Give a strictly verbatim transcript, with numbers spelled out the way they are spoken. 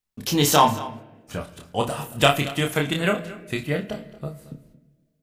Knissan. Flott. Og da, da fikk du jo følgende råd. Fikk du hjelp da?